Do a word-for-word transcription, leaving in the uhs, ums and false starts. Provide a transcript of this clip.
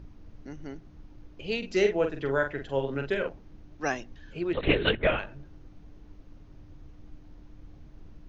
Mm-hmm. He did what the director told him to do. Right. He was given a gun.